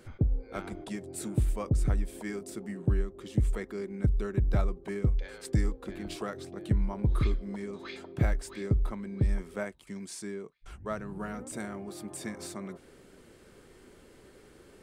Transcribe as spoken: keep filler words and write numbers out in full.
I could give two fucks how you feel to be real, cause you faker than a thirty dollar bill. Still cooking tracks like your mama cooked meals. Pack still coming in vacuum sealed. Riding around town with some tents on the